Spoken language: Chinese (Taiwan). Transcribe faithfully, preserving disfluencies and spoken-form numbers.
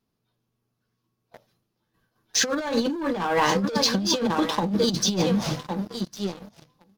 除了一目了然地呈现不同意见